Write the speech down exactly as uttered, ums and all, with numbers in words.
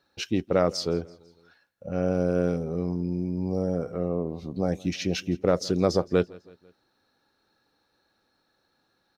ciężkiej pracy, na jakiejś ciężkiej pracy na zapleczu